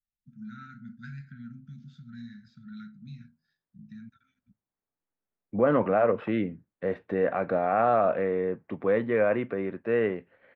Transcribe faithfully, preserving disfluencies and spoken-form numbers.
Popular, ¿me puedes describir un poco sobre, sobre la comida? Entiendo. Bueno, claro, sí. Este, acá eh, tú puedes llegar y pedirte.